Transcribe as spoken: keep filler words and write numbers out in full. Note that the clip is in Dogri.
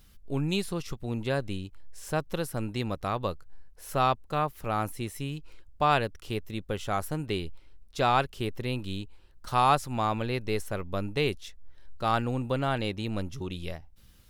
उन्नी सौ छपुंजा दी सत्र संधि मताबक, साबका फ्रांसीसी भारत खेतरी प्रशासन दे चार खेतरें गी खास मामलें दे सरबंधै च कनून बनाने दी मंजूरी ऐ।